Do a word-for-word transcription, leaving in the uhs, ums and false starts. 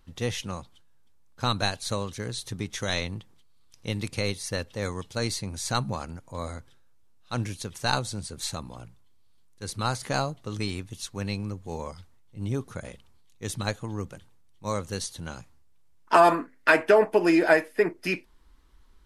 additional combat soldiers to be trained indicates that they're replacing someone or hundreds of thousands of someone. Does Moscow believe it's winning the war in Ukraine? Here's Michael Rubin. More of this tonight. Um, I don't believe, I think deep